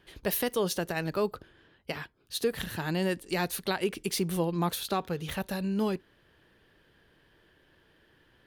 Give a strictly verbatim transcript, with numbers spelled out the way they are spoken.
Bij Vettel is het uiteindelijk ook ja, stuk gegaan. En het, ja, het verklaar, ik, ik zie bijvoorbeeld Max Verstappen, die gaat daar nooit